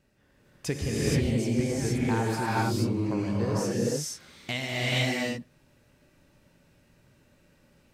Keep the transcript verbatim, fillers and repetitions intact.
to Canadians is absolutely horrendous. And